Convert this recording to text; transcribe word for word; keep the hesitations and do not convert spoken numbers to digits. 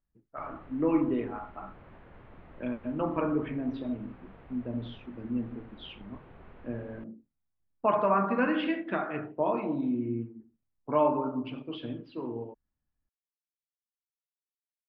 l'ho ideata, eh, non prendo finanziamenti da nessuno, da niente da nessuno, eh, porto avanti la ricerca e poi provo in un certo senso